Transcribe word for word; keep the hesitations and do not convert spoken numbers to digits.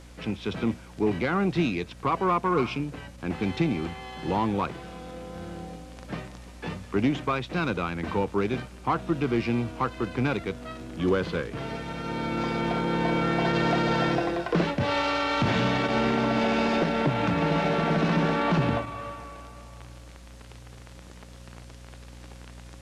system will guarantee its proper operation and continued long life. Produced by Stanadyne Incorporated, Hartford Division, Hartford, Connecticut, U S A.